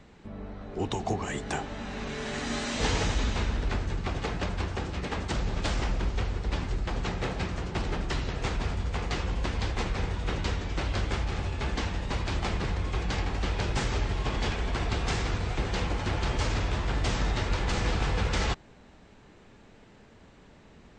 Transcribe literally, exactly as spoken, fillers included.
男がいた。